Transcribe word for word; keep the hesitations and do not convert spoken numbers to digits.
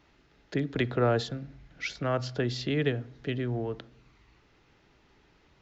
ты прекрасен шестнадцатая серия перевод